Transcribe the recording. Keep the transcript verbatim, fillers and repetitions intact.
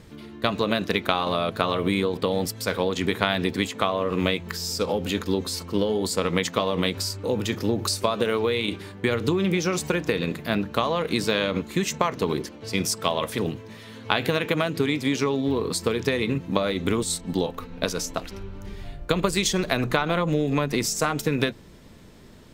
Complementary color, color wheel, tones, psychology behind it, which color makes object looks closer, which color makes object looks farther away. We are doing visual storytelling, and color is a huge part of it, since color film. I can recommend to read Visual Storytelling by Bruce Block as a start. Composition and camera movement is something that